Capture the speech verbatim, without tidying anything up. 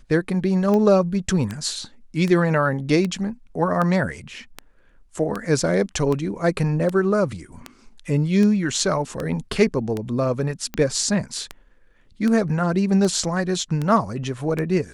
there can be no love between us, either in our engagement or our marriage. For, as I have told you, I can never love you, and you yourself are incapable of love in its best sense. You have not even the slightest knowledge of what it is.